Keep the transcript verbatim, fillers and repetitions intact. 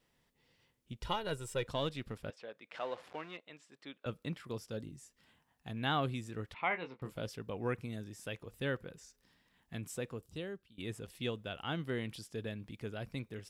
He taught as a psychology professor at the California Institute of Integral Studies, and now he's retired as a professor but working as a psychotherapist. And psychotherapy is a field that I'm very interested in because I think there's